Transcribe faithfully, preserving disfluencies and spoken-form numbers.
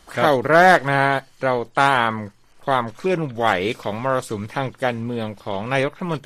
ข่าวแรกนะฮะเราตามความเคลื่อนไหวของมรสุมทางการเมืองของนายกรัฐมนตรี